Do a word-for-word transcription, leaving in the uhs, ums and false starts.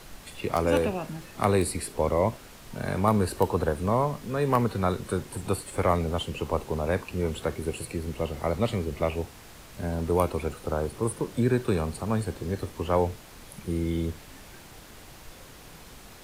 ale, ale jest ich sporo. Mamy spoko drewno, no i mamy te, te, te dosyć feralne w naszym przypadku nalepki. Nie wiem, czy takie ze wszystkich egzemplarzach, ale w naszym egzemplarzu była to rzecz, która jest po prostu irytująca. No niestety mnie to wkurzało i